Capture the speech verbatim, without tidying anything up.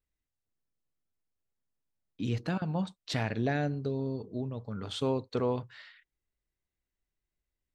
Y estábamos charlando uno con los otros.